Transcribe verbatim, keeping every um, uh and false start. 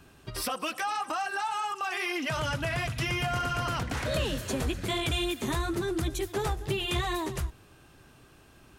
सबका भला मैया ने किया, ले चल करे धाम मुझको पिया।